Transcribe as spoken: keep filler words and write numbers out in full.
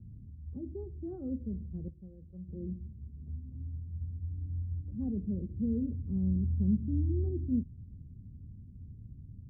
I guess so, said Caterpillar grumpily. Caterpillar carried on, crunching and munching.